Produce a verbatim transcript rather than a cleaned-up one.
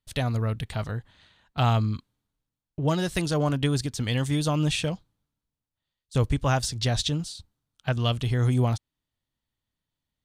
down the road to cover. Um, one of the things I want to do is get some interviews on this show. So if people have suggestions, I'd love to hear who you want to.